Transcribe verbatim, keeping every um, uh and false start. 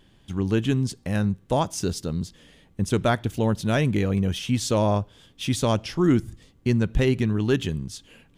religions and thought systems. And so back to Florence Nightingale, you know, she saw she saw truth in the pagan religions.